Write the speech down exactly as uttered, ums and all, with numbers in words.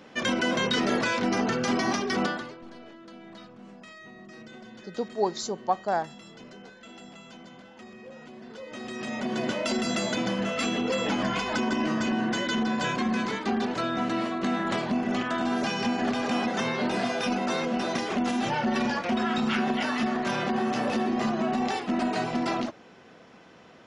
Ты тупой, все, пока.